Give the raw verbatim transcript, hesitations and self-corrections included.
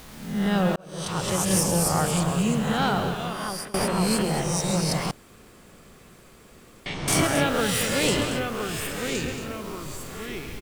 know what top businesses are, and you know how social media is going to. Tip number three.